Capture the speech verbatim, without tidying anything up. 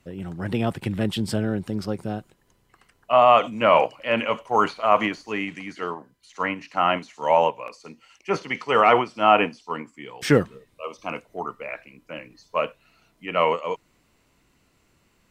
you know, renting out the convention center and things like that? Uh, no. And of course, obviously, these are strange times for all of us. And just to be clear, I was not in Springfield. Sure. I was kind of quarterbacking things. But, you know,